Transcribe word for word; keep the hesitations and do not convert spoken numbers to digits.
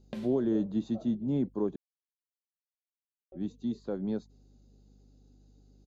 более десяти дней против вестись совместно